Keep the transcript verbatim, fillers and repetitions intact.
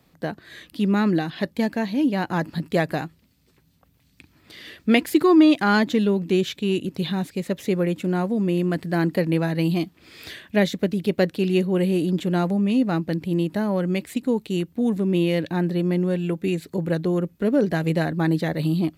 कि मामला हत्या का है या आत्महत्या का। मेक्सिको में आज लोग देश के इतिहास के सबसे बड़े चुनावों में मतदान करने वाले हैं। राष्ट्रपति के पद के लिए हो रहे इन चुनावों में वामपंथी नेता और मेक्सिको के पूर्व मेयर आंद्रे मैनुएल लोपेज ओब्रादोर प्रबल दावेदार माने जा रहे हैं।